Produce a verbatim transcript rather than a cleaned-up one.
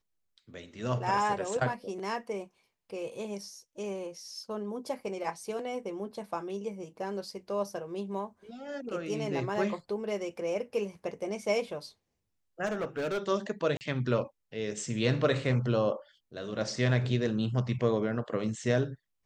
veintidós para ser Claro, exacto. imagínate que es, es- son muchas generaciones de muchas familias dedicándose todos a lo mismo, que Claro, y tienen la mala después, costumbre de creer que les pertenece a ellos. claro, lo peor de todo es que, por ejemplo, eh, si bien, por ejemplo, la duración aquí del mismo tipo de gobierno provincial